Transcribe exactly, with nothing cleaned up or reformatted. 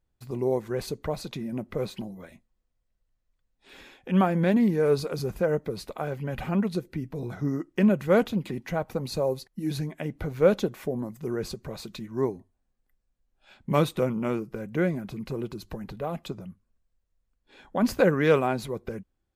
the law of reciprocity in a personal way. In my many years as a therapist, I have met hundreds of people who inadvertently trap themselves using a perverted form of the reciprocity rule. Most don't know that they're doing it until it is pointed out to them. Once they realize what they're